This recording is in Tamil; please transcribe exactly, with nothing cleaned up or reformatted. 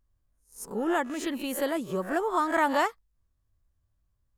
ஸ்கூல் அட்மிஷன் ஃபீஸ் எல்லாம் எவ்வளவு வாங்குறாங்க?